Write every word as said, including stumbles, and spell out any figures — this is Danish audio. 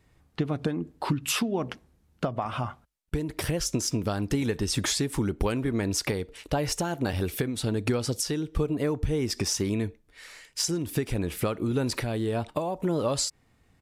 Det var den kultur, der var her. Bent Christensen var en del af det succesfulde Brøndby-mandskab, der i starten af halvfemserne gjorde sig til på den europæiske scene. Siden fik han et flot udlandskarriere og opnåede også